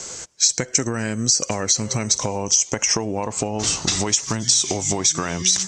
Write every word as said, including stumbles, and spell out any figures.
Spectrograms are sometimes called spectral waterfalls, voice prints, or voicegrams.